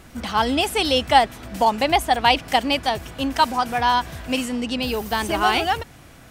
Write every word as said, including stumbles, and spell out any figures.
ढालने से लेकर बॉम्बे में सरवाइव करने तक इनका बहुत बड़ा मेरी ज़िंदगी में योगदान रहा है।